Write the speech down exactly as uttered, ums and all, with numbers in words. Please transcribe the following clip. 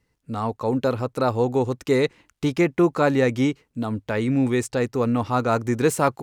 ನಾವ್ ಕೌಂಟರ್ ಹತ್ರ ಹೋಗೋ ಹೊತ್ಗೆ ಟಿಕೆಟ್ಟೂ ಖಾಲಿಯಾಗಿ ನಮ್ ಟೈಮೂ ವೇಸ್ಟಾಯ್ತು ಅನ್ನೋ ಹಾಗ್ ಆಗ್ದಿದ್ರೆ ಸಾಕು.